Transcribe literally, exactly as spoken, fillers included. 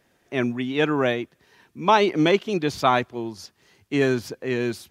and reiterate, my, making disciples is, is